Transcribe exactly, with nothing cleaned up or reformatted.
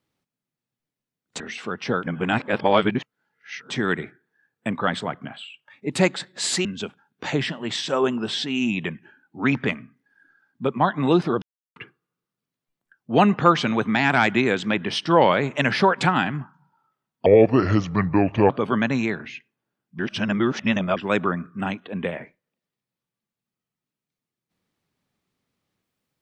For a church and maturity and Christ-likeness. It takes seasons of patiently sowing the seed and reaping. But Martin Luther observed, one person with mad ideas may destroy, in a short time, all that has been built up over many years. There's an immersion in him of laboring night and day.